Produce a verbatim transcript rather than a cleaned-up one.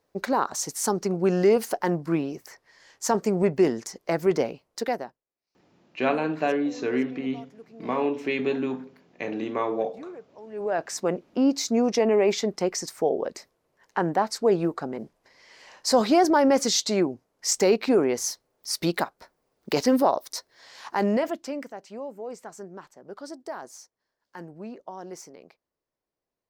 class. It's something we live and breathe, something we build every day together. Jalan Tari Serimpi, Mount Faber Loop and Lima Walk. Europe only works when each new generation takes it forward. And that's where you come in. So here's my message to you. Stay curious, speak up, get involved, and never think that your voice doesn't matter, because it does. And we are listening.